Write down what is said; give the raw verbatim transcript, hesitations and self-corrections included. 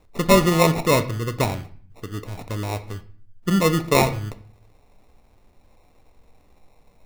Supposing one stabbed him with a gun, said Lucasta, laughing. Wouldn't they be frightened?